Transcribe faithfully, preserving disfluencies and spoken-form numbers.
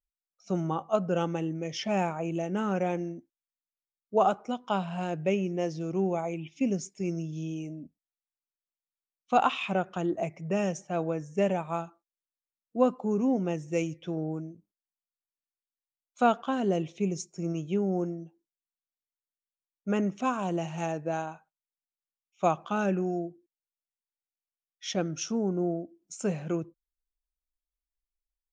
ثم أضرم المشاعل نارًا وأطلقها بين زروع الفلسطينيين، فأحرق الأكداس والزرع وكروم الزيتون. فقال الفلسطينيون: من فعل هذا؟ فقالوا: شمشون صهر